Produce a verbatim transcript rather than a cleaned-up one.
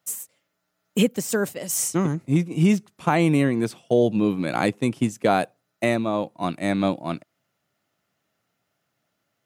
hit the surface. All right. He, he's pioneering this whole movement. I think he's got ammo on ammo on